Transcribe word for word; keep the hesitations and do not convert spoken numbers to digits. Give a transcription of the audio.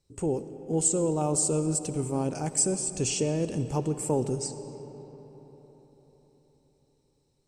The port also allows servers to provide access to shared and public folders.